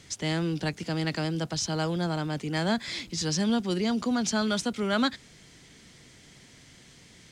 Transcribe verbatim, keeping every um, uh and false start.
Estem, pràcticament acabem de passar la una de la matinada i, si us sembla, podríem començar el nostre programa.